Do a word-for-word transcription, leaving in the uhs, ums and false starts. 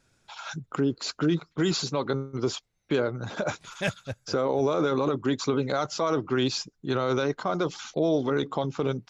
Greeks, Greek, Greece is not going to disappear. So although there are a lot of Greeks living outside of Greece, you know, they're kind of all very confident